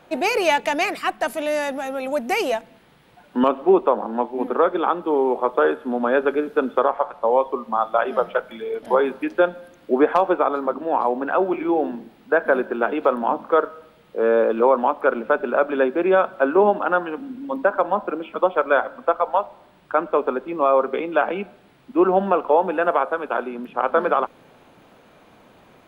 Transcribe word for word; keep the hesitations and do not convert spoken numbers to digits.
ليبيريا كمان حتى في الوديه. مظبوط طبعا مظبوط. الراجل عنده خصائص مميزه جدا بصراحه في التواصل مع اللعيبه بشكل كويس جدا، وبيحافظ على المجموعه. ومن اول يوم دخلت اللعيبه المعسكر اللي هو المعسكر اللي فات اللي قبل ليبيريا، قال لهم انا منتخب مصر مش حداشر لاعب، منتخب مصر خمسة وثلاثين او أربعين لعيب، دول هم القوام اللي انا بعتمد عليه، مش هعتمد على